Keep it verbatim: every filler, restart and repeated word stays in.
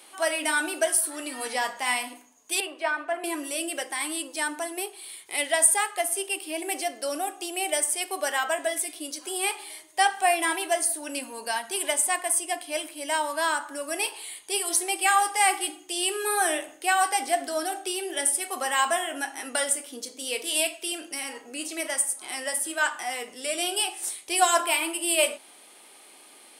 परिणामी बल शून्य हो जाता है। ठीक एग्जाम्पल में हम लेंगे, बताएंगे एग्जाम्पल में, रस्साकसी के खेल में जब दोनों टीमें रस्से को बराबर बल से खींचती हैं तब परिणामी बल शून्य होगा। ठीक, रस्साकसी का खेल खेला होगा आप लोगों ने। ठीक, उसमें क्या होता है कि टीम क्या होता है, जब दोनों टीम रस्से को बराबर बल से खींचती है। ठीक, एक टीम बीच में रस रस्सी ले लेंगे, ठीक, और कहेंगे कि ये